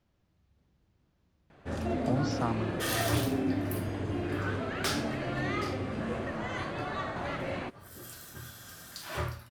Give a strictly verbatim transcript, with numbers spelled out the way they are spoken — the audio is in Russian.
Он самый.